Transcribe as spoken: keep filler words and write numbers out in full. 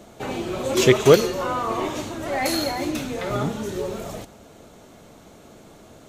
شكول